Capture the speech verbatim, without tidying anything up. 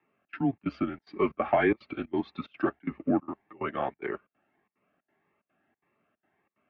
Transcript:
Cultural dissonance of the highest and most destructive order going on there.